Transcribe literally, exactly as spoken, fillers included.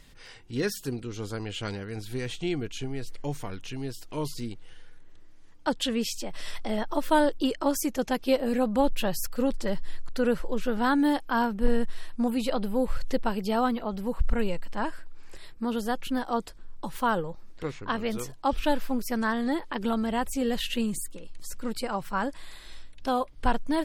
Jest w tym dużo zamieszania, więc wyjaśnijmy, czym jest O F A L, czym jest O S I. Oczywiście. O F A L i O S I to takie robocze skróty, których używamy, aby mówić o dwóch typach działań, o dwóch projektach. Może zacznę od O F A L-u. Proszę a bardzo. Więc obszar funkcjonalny aglomeracji leszczyńskiej, w skrócie O F A L, to partner,